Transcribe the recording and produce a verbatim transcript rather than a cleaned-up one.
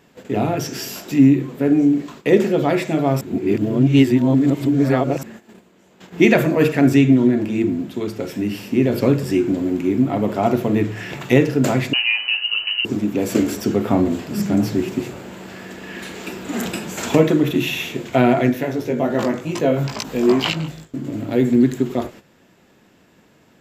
Ja, es ist die, wenn ältere Vaishnavas, jeder von euch kann Segnungen geben, so ist das nicht. Jeder sollte Segnungen geben, aber gerade von den älteren Vaishnavas die Blessings zu bekommen, das ist ganz wichtig. Heute möchte ich äh, einen Vers aus der Bhagavad Gita lesen, einen eigenen mitgebracht.